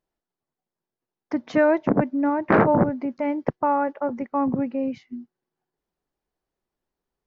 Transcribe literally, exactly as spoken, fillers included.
The church would not hold the tenth part of the congregation.